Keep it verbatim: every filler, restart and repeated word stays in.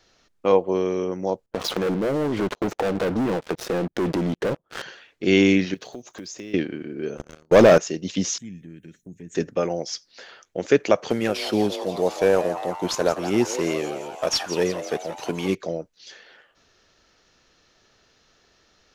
Alors, euh, moi, personnellement, je trouve qu'en Italie, en fait, c'est un peu délicat. Et je trouve que c'est euh, voilà, c'est difficile de, de trouver cette balance. En fait, la première chose qu'on doit faire en tant que salarié, c'est euh, assurer en fait en premier qu'on